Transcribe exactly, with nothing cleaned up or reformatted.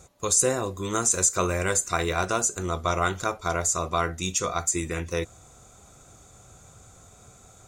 Posee algunas escaleras talladas en la barranca para salvar dicho accidente.